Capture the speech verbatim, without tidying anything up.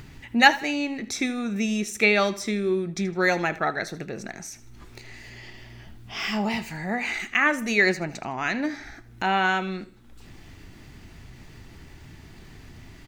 Nothing to the scale to derail my progress with the business. However, as the years went on, um,